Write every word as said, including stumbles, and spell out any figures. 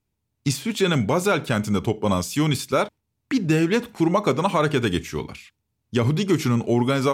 İsviçre'nin Basel kentinde toplanan Siyonistler bir devlet kurmak adına harekete geçiyorlar. Yahudi göçünün organizasyonu